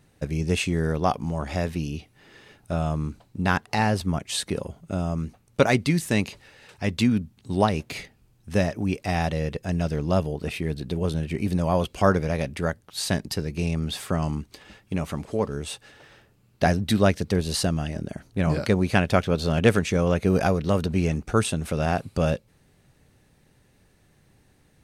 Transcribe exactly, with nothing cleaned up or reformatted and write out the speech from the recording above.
heavy. This year, a lot more heavy, um, not as much skill. Um, but I do think, I do like that we added another level this year. That there wasn't, a, even though I was part of it, I got direct sent to the games from, you know, from quarters. I do like that there's a semi in there. You know, yeah. Again, we kind of talked about this on a different show. Like, it, I would love to be in person for that, but